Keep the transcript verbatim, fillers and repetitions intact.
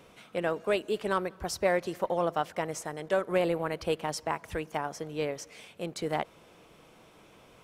you know, great economic prosperity for all of Afghanistan, and don't really want to take us back three thousand years into that